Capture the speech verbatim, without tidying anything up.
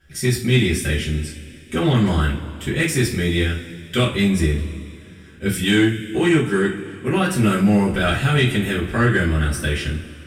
Access Media stations. Go online to access media dot n z. If you or your group would like to know more about how you can have a program on our station,